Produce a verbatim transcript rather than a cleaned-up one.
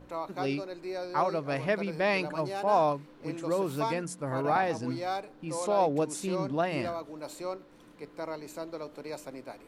Out of a heavy bank of fog which rose against the horizon, he saw what seemed land.